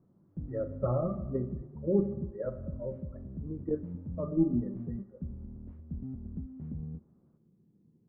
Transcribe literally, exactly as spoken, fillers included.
Der Zar legt großen Wert auf ein inniges Familienleben.